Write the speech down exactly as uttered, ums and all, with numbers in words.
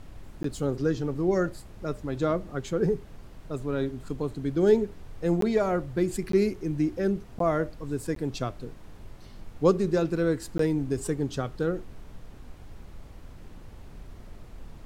the translation of the words. That's my job, actually. That's what I'm supposed to be doing. And we are basically in the end part of the second chapter. What did the Alter Rebbe explain in the second chapter?